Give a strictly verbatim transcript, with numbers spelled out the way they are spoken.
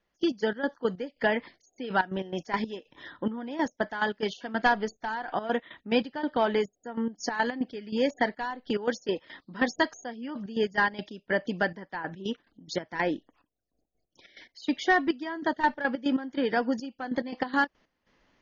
की जरूरत को देखकर सेवा मिलनी चाहिए। उन्होंने अस्पताल के क्षमता विस्तार और मेडिकल कॉलेज संचालन के लिए सरकार की ओर से भरसक सहयोग दिए जाने की प्रतिबद्धता भी जताई। शिक्षा विज्ञान तथा प्रविधि मंत्री रघुजी पंत ने कहा,